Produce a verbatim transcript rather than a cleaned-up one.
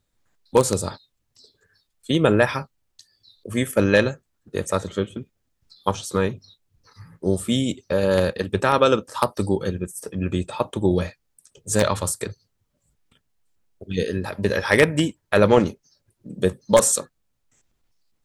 بص يا صاحبي، في ملاحة وفي فلالة اللي هي بتاعة الفلفل، معرفش اسمها ايه. وفي آه البتاعة بقى اللي بتتحط جو اللي, بت... اللي بيتحط جواها زي قفص كده. والح- الحاجات دي ألمونيا، بتبصر.